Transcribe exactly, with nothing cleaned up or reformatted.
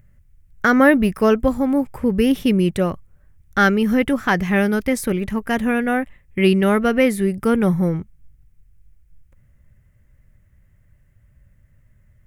আমাৰ বিকল্পসমূহ খুবেই সীমিত! আমি হয়তো সাধাৰণতে চলি থকা ধৰণৰ ঋণৰ বাবে যোগ্য নহ'ম।